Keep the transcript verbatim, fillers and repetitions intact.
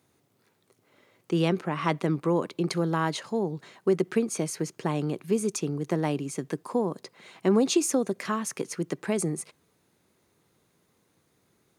The emperor had them brought into a large hall where the princess was playing at visiting with the ladies of the court, and when she saw the caskets with the presents,